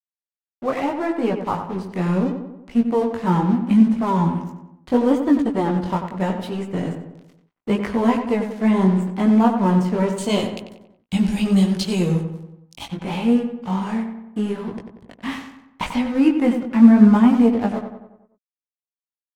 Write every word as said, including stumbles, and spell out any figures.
Wherever the apostles go, people come in throngs to listen to them talk about Jesus. They collect their friends and loved ones who are sick and bring them too, and they are healed. As I read this, I'm reminded of